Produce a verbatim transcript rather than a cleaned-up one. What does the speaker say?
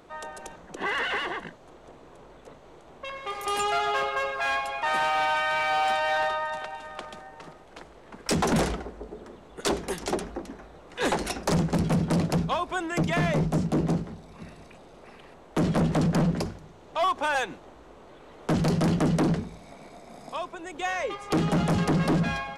Open the gates! Open! Open the gates!